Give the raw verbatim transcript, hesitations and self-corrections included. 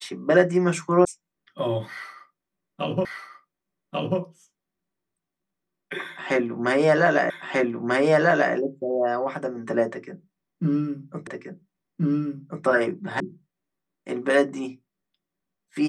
البلد دي مشهورة. اه خلاص خلاص. حلو، ما هي لا لا حلو ما هي لا لا لسه واحدة من ثلاثة كده. امم انت كده. امم طيب، هل البلد دي في